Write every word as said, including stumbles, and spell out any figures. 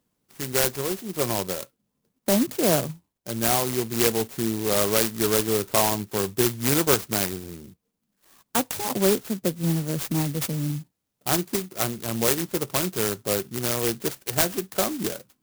Congratulations on all that. Thank you. And now you'll be able to uh, write your regular column for Big Universe magazine. I can't wait for Big Universe magazine. I'm keep, I'm I'm waiting for the printer, but you know it just it hasn't come yet.